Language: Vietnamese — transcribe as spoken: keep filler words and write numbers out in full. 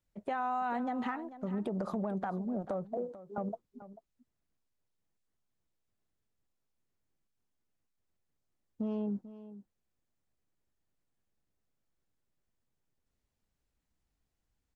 cho nhanh thắng. Ừ, nói chung tôi không quan tâm, nhưng mà tôi không không ừ.